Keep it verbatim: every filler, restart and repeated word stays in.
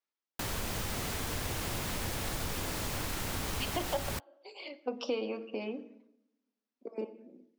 Ok, ok. Eh,